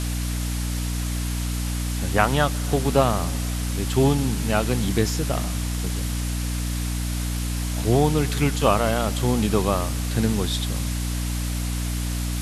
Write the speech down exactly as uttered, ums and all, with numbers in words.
양약 고구다. 좋은 약은 입에 쓰다. 그죠? 고언을 들을 줄 알아야 좋은 리더가 되는 것이죠.